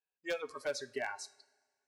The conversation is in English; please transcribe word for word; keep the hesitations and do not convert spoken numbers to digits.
The other professor gasped.